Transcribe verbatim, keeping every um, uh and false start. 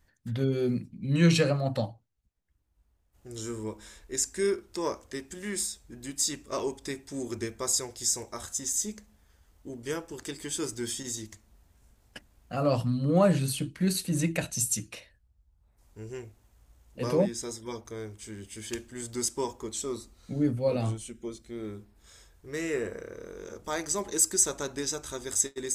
de mieux gérer mon temps. Je vois. Est-ce que toi, t'es plus du type à opter pour des passions qui sont artistiques ou bien pour quelque chose de physique? Alors, moi, je suis plus physique qu'artistique. Mhm. Et Bah toi? oui, ça se voit quand même. Tu, tu fais plus de sport qu'autre chose. Oui, Donc je voilà. suppose que... Mais euh, par exemple, est-ce que ça t'a déjà traversé